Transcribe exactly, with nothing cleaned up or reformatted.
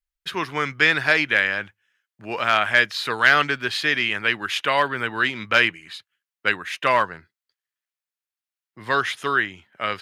This was when Ben-Hadad uh, had surrounded the city, and they were starving. They were eating babies. They were starving. Verse three of